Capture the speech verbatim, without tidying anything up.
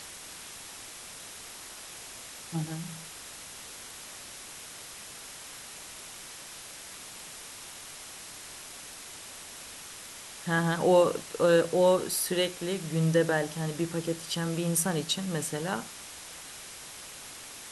Hı hı. Hı hı. O e, o sürekli günde belki hani bir paket içen bir insan için mesela